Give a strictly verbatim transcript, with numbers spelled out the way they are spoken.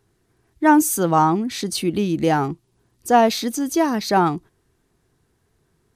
让死亡失去力量，在十字架上